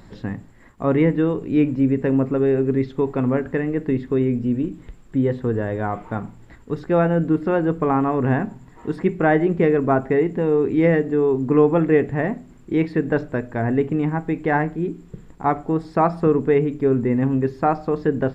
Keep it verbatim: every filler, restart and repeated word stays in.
हैं। और यह जो एक जी बी तक, मतलब अगर इसको कन्वर्ट करेंगे तो इसको एक जी बी पी एस हो जाएगा आपका। उसके बाद में दूसरा जो प्लान और है उसकी प्राइसिंग की अगर बात करें तो यह जो ग्लोबल रेट है एक से दस तक का है, लेकिन यहाँ पे क्या है कि आपको सात सौ रुपये ही केवल देने होंगे, सात सौ से दस